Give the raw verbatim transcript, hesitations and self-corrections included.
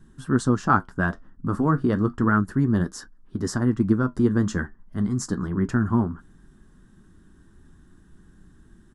were so shocked that, before he had looked around three minutes, he decided to give up the adventure and instantly return home.